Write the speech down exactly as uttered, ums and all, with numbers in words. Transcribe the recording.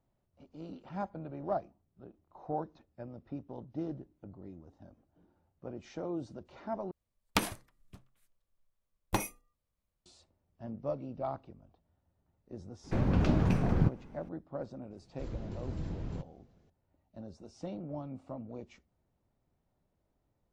he happened to be right. The court and the people did agree with him. But it shows the cavalier and buggy document is the same one which every president has taken an oath to uphold, and is the same one from which